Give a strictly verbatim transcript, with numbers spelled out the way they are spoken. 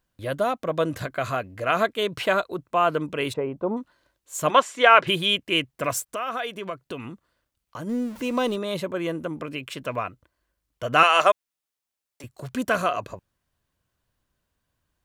यदा प्रबन्धकः ग्राहकेभ्यः उत्पादं प्रेषयितुं समस्याभिः ते त्रस्ताः इति वक्तुम् अन्तिमनिमेषपर्यन्तं प्रतीक्षितवान् तदा अहम् अतिकुपितः अभवम्।